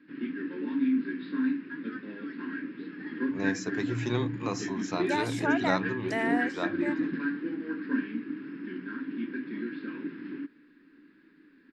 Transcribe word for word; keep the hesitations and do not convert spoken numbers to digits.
Neyse, peki film nasıldı sence? Ya şöyle, Etkilendin mi? E, Güzel miydi?